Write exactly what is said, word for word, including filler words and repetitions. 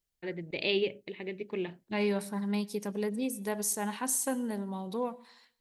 عدد الدقايق، الحاجات دي كلها. ايوه فهماكي. طب لذيذ ده، بس انا حاسه ان الموضوع